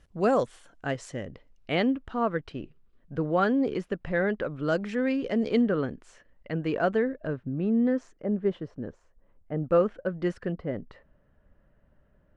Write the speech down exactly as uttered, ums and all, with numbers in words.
"Wealth," I said, "and poverty. The one is the parent of luxury and indolence, and the other of meanness and viciousness, and both of discontent."